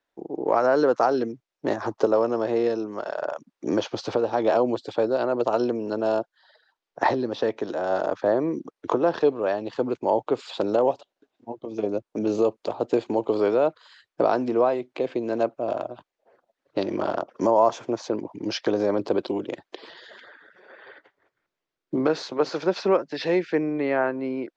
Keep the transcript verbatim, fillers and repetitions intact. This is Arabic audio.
وعلى الأقل باتعلّم، يعني حتى لو أنا ما هي الم مش مستفادة حاجة أو مستفادة، أنا باتعلّم إن أنا أحِل مشاكل آآ فاهم، كلّها خبرة يعني خبرة مواقف عشان لو اتحطيت في موقف زي ده بالضبط، اتحطيت في موقف زي ده يبقى عندي الوعي الكافي إن أنا أبقى يعني ما ما أقعش في نفس الم المشكلة زي ما أنت بتقول يعني. بس، بس في نفس الوقت شايف إن يعني